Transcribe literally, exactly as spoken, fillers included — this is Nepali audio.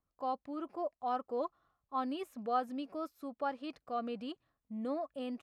कपुरको अर्को Anis बज्मीको superhit comedy no entry